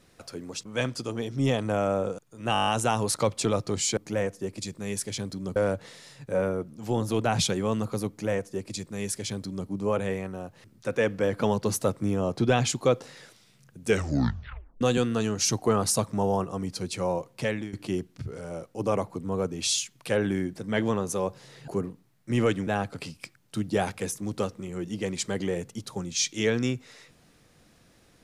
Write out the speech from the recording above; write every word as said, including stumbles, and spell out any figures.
hogy most nem tudom én milyen uh, názához kapcsolatos, lehet, hogy egy kicsit nehézkesen tudnak uh, uh, vonzódásai vannak, azok lehet, hogy egy kicsit nehézkesen tudnak udvarhelyen, uh, tehát ebbe kamatoztatni a tudásukat, de hogy nagyon-nagyon sok olyan szakma van, amit hogyha kellőképp uh, odarakod magad, és kellő, tehát megvan az a, akkor mi vagyunk rák, akik tudják ezt mutatni, hogy igenis meg lehet itthon is élni,